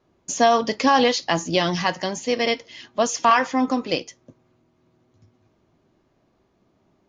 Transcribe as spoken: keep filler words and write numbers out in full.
So the college, as Young had conceived it, was far from complete.